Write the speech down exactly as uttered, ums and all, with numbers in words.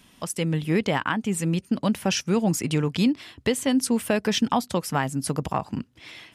Aus dem Milieu der Antisemiten und Verschwörungsideologien bis hin zu völkischen Ausdrucksweisen zu gebrauchen.